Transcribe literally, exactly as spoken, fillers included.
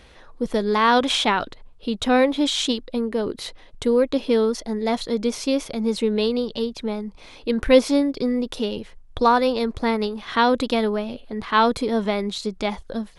With a loud shout, he turned his sheep and goats toward the hills and left Odysseus and his remaining eight men imprisoned in the cave, plotting and planning how to get away and how to avenge the death of